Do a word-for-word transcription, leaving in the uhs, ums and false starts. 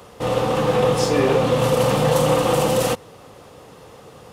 Let's see it.